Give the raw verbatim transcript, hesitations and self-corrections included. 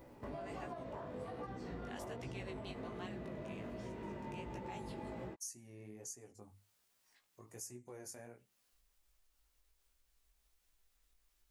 No dejas hasta te queden viendo mal porque qué tacaño. Sí, es cierto. Porque sí puede ser